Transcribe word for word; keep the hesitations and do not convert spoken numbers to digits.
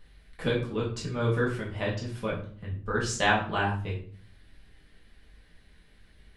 Cook looked him over from head to foot and burst out laughing.